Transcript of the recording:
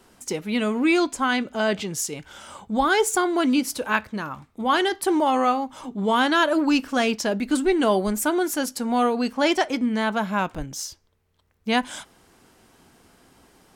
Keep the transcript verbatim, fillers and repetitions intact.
You know, real-time urgency. Why someone needs to act now? Why not tomorrow? Why not a week later? Because we know when someone says tomorrow, a week later, it never happens. Yeah.